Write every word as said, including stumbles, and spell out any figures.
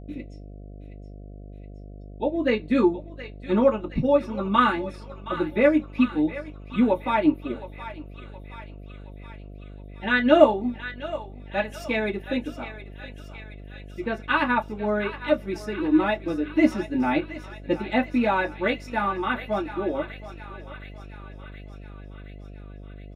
What will they do in order to poison the minds of the very people you are fighting for? And I know that it's scary to think about, because I have to worry every single night whether this is the night that the F B I breaks down my front door